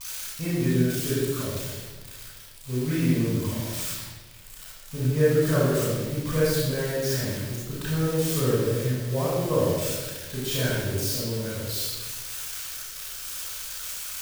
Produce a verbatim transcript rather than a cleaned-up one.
indigenous to the culture, the reading room hall. When he had recovered from it, he pressed Mary's hand with paternal fervor and waddled off to chat with someone else.